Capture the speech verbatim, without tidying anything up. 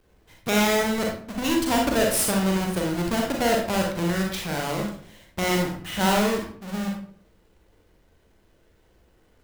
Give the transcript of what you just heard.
And we talk about so many things. We talk about our inner child and how we